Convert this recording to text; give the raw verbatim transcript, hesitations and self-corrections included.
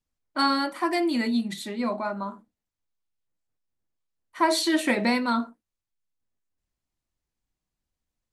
嗯，它跟你的饮食有关吗？它是水杯吗？